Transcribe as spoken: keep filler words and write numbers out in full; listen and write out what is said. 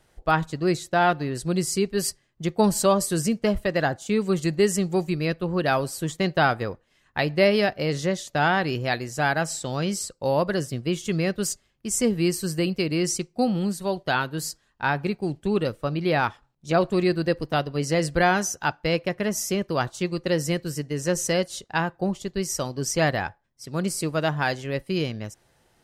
por parte do Estado e os municípios de consórcios interfederativos de desenvolvimento rural sustentável. A ideia é gestar e realizar ações, obras, investimentos e serviços de interesse comuns voltados à agricultura familiar. De autoria do deputado Moisés Braz, a P E C acrescenta o artigo trezentos e dezessete à Constituição do Ceará. Simone Silva, da Rádio F M.